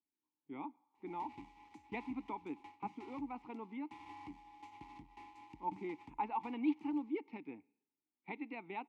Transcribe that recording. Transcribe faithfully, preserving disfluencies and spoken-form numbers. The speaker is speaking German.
Ja, genau. Jetzt die verdoppelt. Hast du irgendwas renoviert? Okay, also auch wenn er nichts renoviert hätte, hätte der Wert